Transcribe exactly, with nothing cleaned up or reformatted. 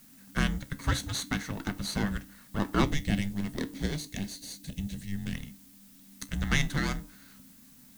and a Christmas special episode where I'll be getting one of your purse guests to interview me. In the meantime,